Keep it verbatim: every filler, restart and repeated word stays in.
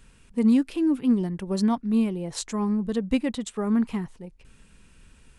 The new King of England was not merely a strong but a bigoted Roman Catholic.